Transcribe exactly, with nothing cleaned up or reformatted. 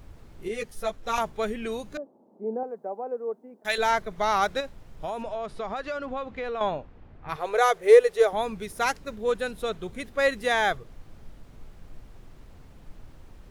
एक सप्ताह पहिलुक कीनल डबल रोटी खयलाक बाद हम असहज अनुभव केलहुँ आ हमरा भेल जे हम विषाक्त भोजनसँ दुखित पड़ि जायब।